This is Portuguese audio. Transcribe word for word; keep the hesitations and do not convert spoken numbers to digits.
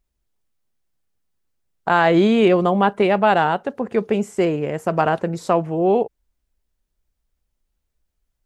Aí eu não matei a barata, porque eu pensei, essa barata me salvou.